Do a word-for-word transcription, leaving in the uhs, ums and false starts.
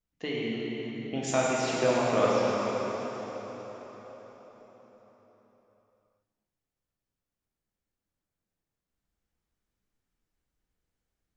Sei. Quem sabe se tiver uma próxima.